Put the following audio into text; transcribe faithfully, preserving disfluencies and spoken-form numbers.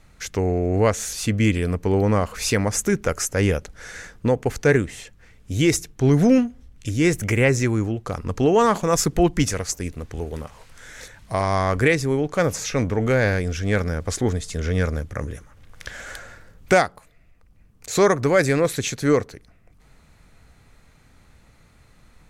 что у вас в Сибири на плавунах все мосты так стоят, но, повторюсь, есть плывун, есть грязевый вулкан. На плавунах у нас и полпитера стоит на плавунах. А грязевый вулкан — это совершенно другая инженерная, по сложности инженерная проблема. Так, сорок два девяносто четыре.